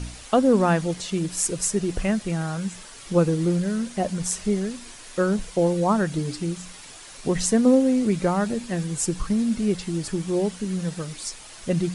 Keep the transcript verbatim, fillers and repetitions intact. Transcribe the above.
Other rival chiefs of city pantheons, whether lunar, atmospheric, earth, or water deities, were similarly regarded as the supreme deities who ruled the universe and